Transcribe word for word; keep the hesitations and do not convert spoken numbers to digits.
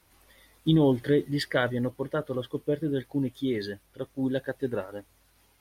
Inoltre gli scavi hanno portato alla scoperta di alcune chiese, tra cui la cattedrale.